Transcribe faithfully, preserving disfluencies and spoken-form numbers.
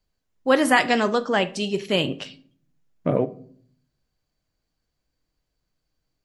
What is that going to look like, do you think? Well,